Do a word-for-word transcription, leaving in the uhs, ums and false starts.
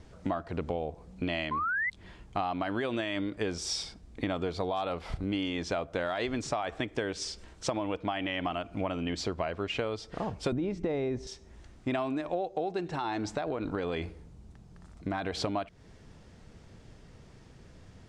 marketable name. Uh, my real name is, you know, there's a lot of me's out there. I even saw, I think there's someone with my name on a, one of the new Survivor shows. Oh. So these days, you know, in the old, olden times, that wouldn't really matter so much.